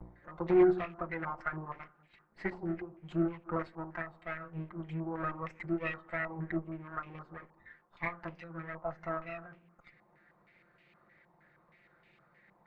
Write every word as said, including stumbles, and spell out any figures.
तो भी ये सॉल्व करने में आसानी होगा। Six into zero plus one का square into zero minus three का square into zero minus one, solve करते हुए हमारे पास क्या आ गया ना